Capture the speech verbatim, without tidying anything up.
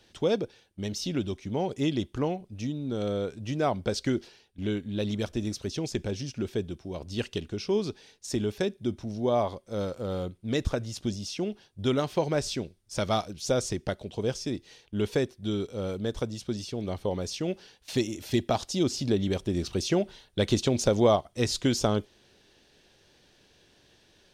web, même si le document est les plans d'une, euh, d'une arme. Parce que le, la liberté d'expression, c'est pas juste le fait de pouvoir dire quelque chose, c'est le fait de pouvoir euh, euh, mettre à disposition de l'information. Ça va, ça c'est pas controversé. Le fait de euh, mettre à disposition de l'information fait, fait partie aussi de la liberté d'expression. La question de savoir est-ce que ça